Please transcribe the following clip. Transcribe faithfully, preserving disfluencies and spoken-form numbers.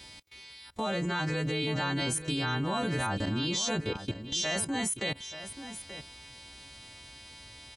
Pored nagrade jedanaesti januar grada Niša dve hiljade šesnaeste.